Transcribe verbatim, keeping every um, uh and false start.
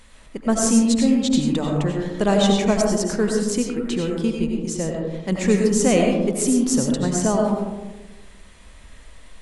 "It must seem strange to you, Doctor, that I should trust this cursed secret to your keeping," he said, "and truth to say, it seemed so to myself."